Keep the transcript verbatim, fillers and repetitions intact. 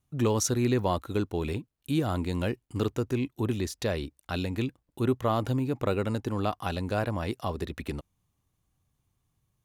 ഗ്ലോസറിയിലെ വാക്കുകൾ പോലെ, ഈ ആംഗ്യങ്ങൾ നൃത്തത്തിൽ ഒരു ലിസ്റ്റായി അല്ലെങ്കിൽ ഒരു പ്രാഥമിക പ്രകടനത്തിനുള്ള അലങ്കാരമായി അവതരിപ്പിക്കുന്നു.